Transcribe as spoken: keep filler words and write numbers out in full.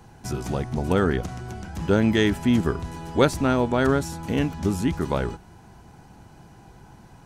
diseases like malaria, dengue fever, West Nile virus, and the Zika virus.